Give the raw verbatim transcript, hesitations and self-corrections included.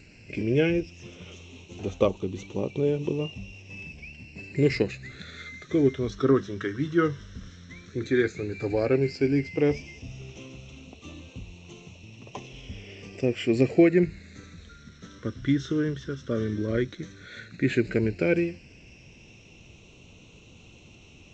применяет. Доставка бесплатная была. Ну что ж, такое вот у нас коротенькое видео с интересными товарами с Алиэкспресс. Так что заходим, подписываемся, ставим лайки, пишем комментарии.